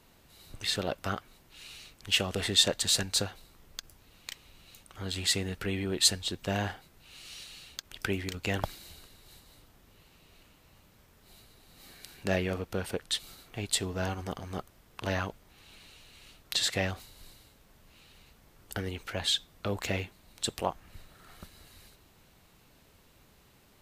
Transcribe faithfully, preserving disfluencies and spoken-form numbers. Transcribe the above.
We select that, ensure this is set to center. As you can see in the preview, it's centered there. You preview again. There you have a perfect A tool there on that on that layout to scale, and then you press OK to plot.